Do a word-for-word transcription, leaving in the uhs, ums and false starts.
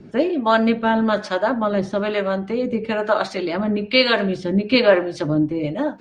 चाहिँ म नेपालमा छँदा मलाई सबैले भन्थे यतिखेर त अस्ट्रेलियामा निकै गर्मी छ निकै गर्मी छ भन्थे होइन।